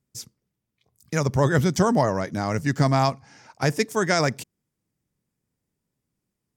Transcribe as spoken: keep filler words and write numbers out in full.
you know, the program's in turmoil right now. And if you come out, I think for a guy like